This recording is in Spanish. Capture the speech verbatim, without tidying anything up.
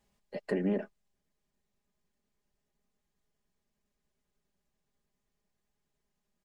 Escribir.